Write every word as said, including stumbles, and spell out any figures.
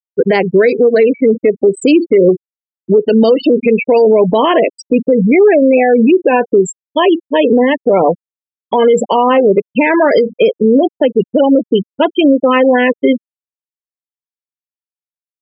that great relationship with Situ with the motion control robotics, because you're in there, you've got this tight, tight macro on his eye where the camera is, it looks like it could almost be touching his eyelashes.